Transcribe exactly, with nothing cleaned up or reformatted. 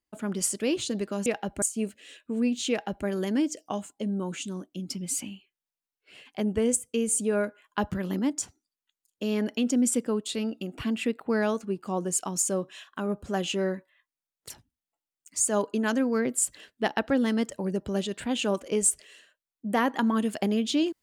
from this situation because your upper, you've reached your upper limit of emotional intimacy. And this is your upper limit. In intimacy coaching, in tantric world, we call this also our pleasure. So in other words, the upper limit or the pleasure threshold is that amount of energy